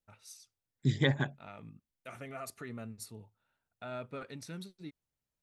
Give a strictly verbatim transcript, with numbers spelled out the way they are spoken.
us. Yeah. Um, I think that's pretty mental. Uh, but in terms of the